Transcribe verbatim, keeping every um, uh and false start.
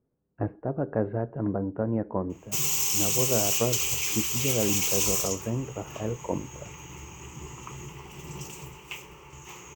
Estava casat amb Antònia Comte, neboda de Rosa i filla de l'impressor reusenc Rafael Comte.